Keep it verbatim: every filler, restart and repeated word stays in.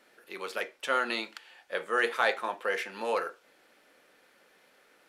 It was like turning a very high compression motor.